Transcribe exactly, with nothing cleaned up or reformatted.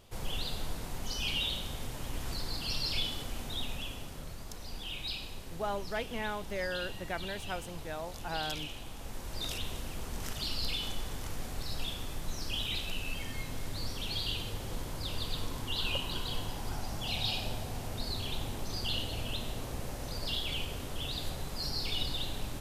Well, right now, they're the governor's housing bill. Um,